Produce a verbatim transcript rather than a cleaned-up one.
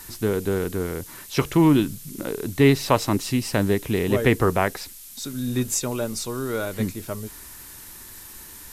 de, de, de, surtout dès soixante-six avec les, les ouais. paperbacks. L'édition Lancer avec mm. les fameux...